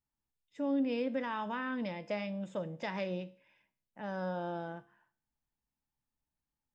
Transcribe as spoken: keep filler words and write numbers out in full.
ช่วงนี้เวลาว่างเนี่ยแจงสนใจเอ่อ